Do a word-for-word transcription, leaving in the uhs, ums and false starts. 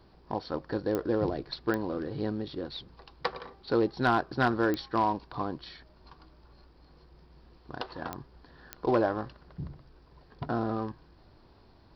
also, because they were, they were like spring-loaded. Him is just, so it's not, it's not a very strong punch. But, um, but whatever. Um,